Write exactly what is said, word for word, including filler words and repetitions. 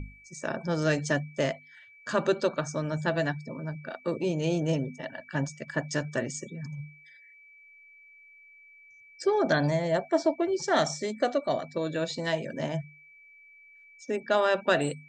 しさ、覗いちゃって、株とかそんな食べなくてもなんか、ういいね、いいね、みたいな感じで買っちゃったりするよね。そうだね。やっぱそこにさ、スイカとかは登場しないよね。スイカはやっぱり